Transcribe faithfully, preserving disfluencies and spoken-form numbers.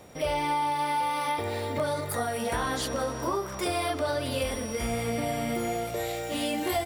Был кояш, был күкте, был ерде.